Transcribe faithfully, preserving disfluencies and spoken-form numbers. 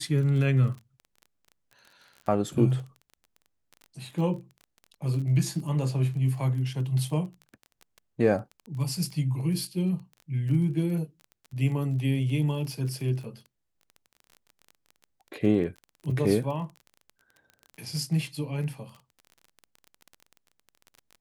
bisschen länger. Alles gut. Äh, ich glaube, also ein bisschen anders habe ich mir die Frage gestellt. Und zwar, Ja. was ist die größte Lüge, die man dir jemals erzählt hat? Okay, Und das okay. war, es ist nicht so einfach.